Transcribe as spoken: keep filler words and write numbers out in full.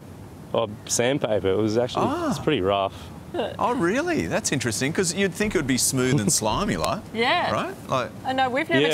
Oh, sandpaper. It was actually oh. it's pretty rough. Oh, really? That's interesting, because you'd think it would be smooth and slimy, like. Yeah. Right? Like. I know, we've never... Yeah.